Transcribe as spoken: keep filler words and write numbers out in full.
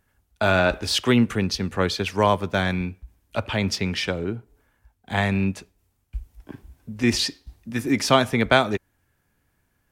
uh, the screen printing process rather than a painting show. And this, the exciting thing about this,